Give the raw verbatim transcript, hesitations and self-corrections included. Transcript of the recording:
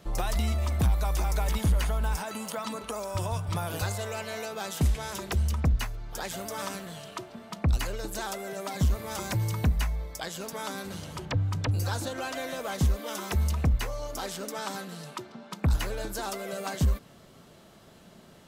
Badi, paka paka di shona hadu gramoto mari. Barcelona le bashman, bashman. Agelo tabe le bashman, bashman. Barcelona le bashman, bashman. Agelo tabe le bashman.